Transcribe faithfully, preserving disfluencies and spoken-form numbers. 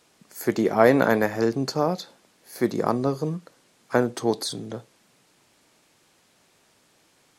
Für die einen eine Heldentat, für die anderen eine Todsünde.